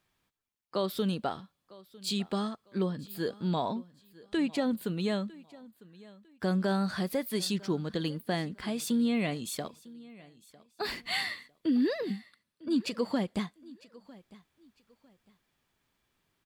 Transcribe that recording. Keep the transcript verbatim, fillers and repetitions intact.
告诉你吧，鸡巴、卵子、毛，对仗怎么样？刚刚还在仔细琢磨的林范开心嫣然一笑。嗯，你这个坏蛋，你这个坏蛋，你这个坏蛋。